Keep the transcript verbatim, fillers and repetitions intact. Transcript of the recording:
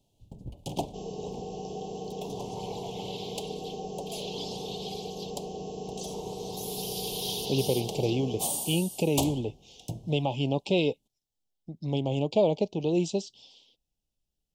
Oye, pero increíble, increíble. Me imagino que, me imagino que ahora que tú lo dices,